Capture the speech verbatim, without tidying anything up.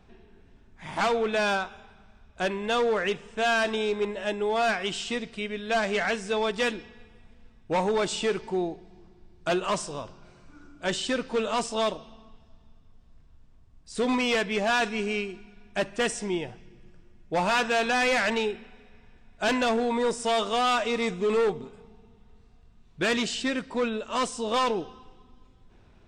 حول النوع الثاني من أنواع الشرك بالله عز وجل، وهو الشرك الأصغر. الشرك الأصغر سمي بهذه التسمية، وهذا لا يعني أنه من صغائر الذنوب، بل الشرك الأصغر